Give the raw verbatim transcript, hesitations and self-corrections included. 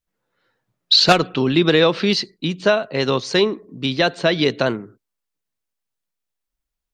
Sartu LibreOffice hitza edozein bilatzailetan.